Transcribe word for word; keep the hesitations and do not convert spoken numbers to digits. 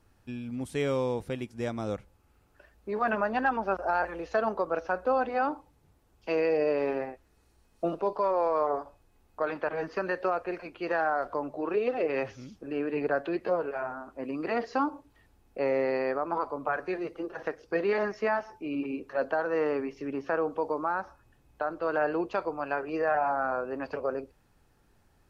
el Museo Félix de Amador? Y bueno, mañana vamos a, a realizar un conversatorio, eh, un poco con la intervención de todo aquel que quiera concurrir, es uh-huh. libre y gratuito la, el ingreso. Eh, vamos a compartir distintas experiencias y tratar de visibilizar un poco más tanto la lucha como la vida de nuestro colectivo.